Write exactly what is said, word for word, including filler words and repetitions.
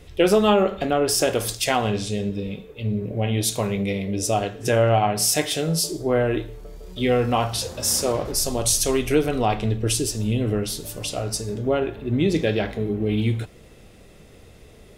There's another another set of challenges in the in when you score in game is that there are sections where you're not so so much story driven, like in the Persistent Universe for Star Citizen, where the music that you can where you